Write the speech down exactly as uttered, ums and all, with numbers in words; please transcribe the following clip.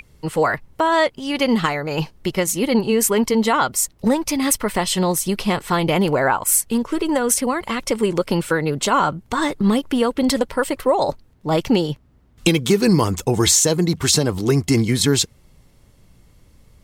for. But you didn't hire me because you didn't use LinkedIn Jobs. LinkedIn has professionals you can't find anywhere else, including those who aren't actively looking for a new job, but might be open to the perfect role, like me. In a given month, over seventy percent of LinkedIn users